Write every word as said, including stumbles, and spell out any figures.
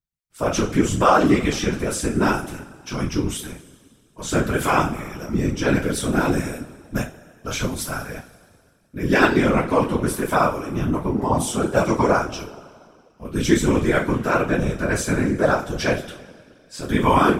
Faccio più sbagli che scelte assennate, cioè giuste. Ho sempre fame e la mia igiene personale, beh, lasciamo stare. Negli anni ho raccolto queste favole, mi hanno commosso e dato coraggio. Ho deciso di raccontarvene per essere liberato, certo. Sapevo anche